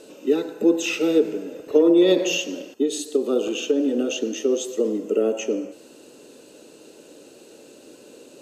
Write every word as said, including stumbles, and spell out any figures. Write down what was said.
jak potrzebne, konieczne jest towarzyszenie naszym siostrom i braciom